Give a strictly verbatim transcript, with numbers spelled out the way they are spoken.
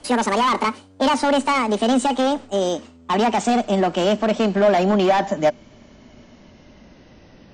señor Rosa María Bartra, era sobre esta diferencia que eh, habría que hacer en lo que es, por ejemplo, la inmunidad de